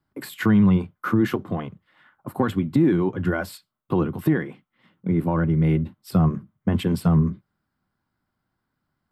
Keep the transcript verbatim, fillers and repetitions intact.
extremely crucial point. Of course, we do address political theory. We've already made some, mentioned some